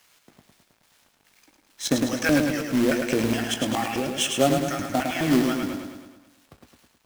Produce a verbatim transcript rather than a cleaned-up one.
Se encuentra en Etiopía, Kenia, Somalia, Sudán, Tanzania y Uganda.